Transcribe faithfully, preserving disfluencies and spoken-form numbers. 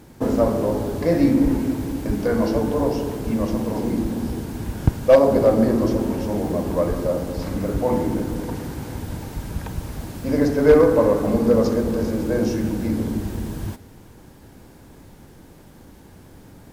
Por tanto, ¿qué digo entre nosotros y nosotros mismos? Dado que también nosotros somos naturaleza, se interpone un velo. Dice que este velo para el común de las gentes es denso y tupido.